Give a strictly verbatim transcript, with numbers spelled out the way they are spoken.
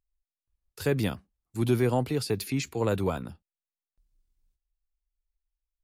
Très bien, vous devez remplir cette fiche pour la douane.